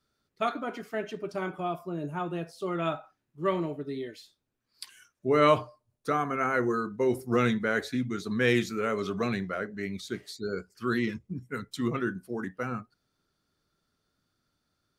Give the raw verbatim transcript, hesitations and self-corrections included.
Talk about your friendship with Tom Coughlin and how that's sort of grown over the years. Well, Tom and I were both running backs. He was amazed that I was a running back, being six uh, three and you know, two hundred forty pounds.